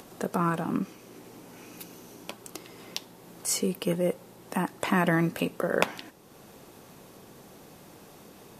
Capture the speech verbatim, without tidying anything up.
the bottom to give it that pattern paper.